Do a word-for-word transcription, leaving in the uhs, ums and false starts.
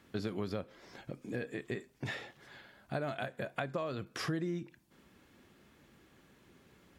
Because it was a, it, it, I don't, I, I thought it was a pretty